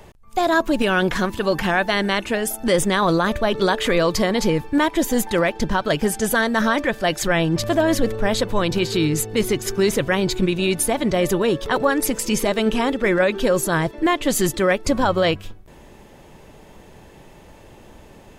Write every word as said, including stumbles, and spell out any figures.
Fed up with your uncomfortable caravan mattress? There's now a lightweight luxury alternative. Mattresses Direct to Public has designed the HydroFlex range for those with pressure point issues. This exclusive range can be viewed seven days a week at one sixty-seven Canterbury Road, Kilsyth. Mattresses Direct to Public.